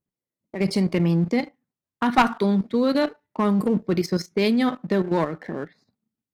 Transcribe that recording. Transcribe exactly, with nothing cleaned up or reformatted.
Recentemente ha fatto un tour con un gruppo di sostegno The Workers.